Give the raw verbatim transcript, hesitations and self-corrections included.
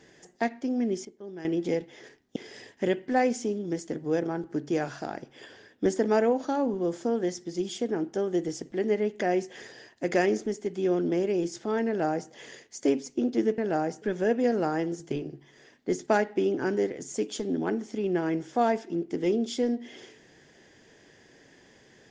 acting municipal manager, replacing Mister Boerman Putiagai. Mister Maroga, who will fill this position until the disciplinary case against Mister Dion Mere is finalized, steps into the penalized proverbial lion's den. Despite being under Section one three nine five intervention,